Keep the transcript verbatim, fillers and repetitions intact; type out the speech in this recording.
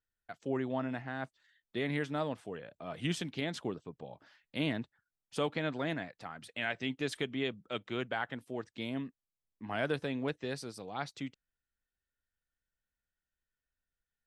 at forty-one and a half. Dan, here's another one for you. Uh, Houston can score the football, and so can Atlanta at times. And I think this could be a, a good back and forth game. My other thing with this is the last two